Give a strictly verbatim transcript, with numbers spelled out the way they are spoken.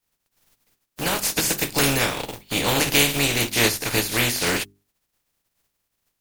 Not specifically, no. He only gave me the gist of his research